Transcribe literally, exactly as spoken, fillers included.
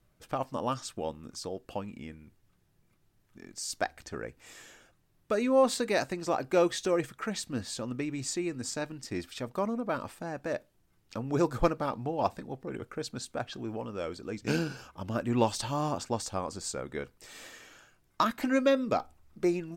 apart from that last one that's all pointy and spectre-y. But you also get things like A Ghost Story for Christmas on the B B C in the seventies, which I've gone on about a fair bit. And we'll go on about more. I think we'll probably do a Christmas special with one of those at least. I might do Lost Hearts. Lost Hearts is so good. I can remember being